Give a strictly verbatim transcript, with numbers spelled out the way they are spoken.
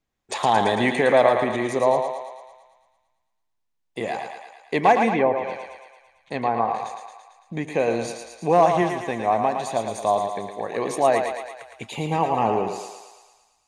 Time, man. Do you care about R P Gs at all? Yeah. It might be the ultimate in my mind. Because, well, here's the thing though, I might just have a nostalgic thing for it. It was like, it came out when I was